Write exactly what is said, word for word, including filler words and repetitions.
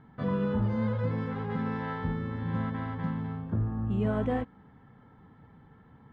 여덟